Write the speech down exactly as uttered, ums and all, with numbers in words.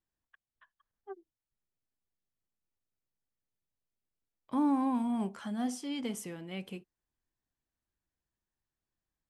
うんうんうん、悲しいですよね。結